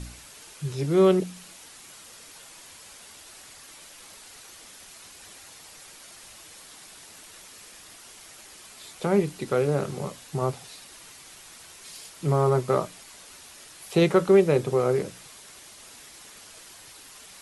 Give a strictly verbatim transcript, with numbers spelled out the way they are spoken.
自分を、スタイルっていうかあれだよ、まあ、まあ、まあなんか、性格みたいなところあるよね。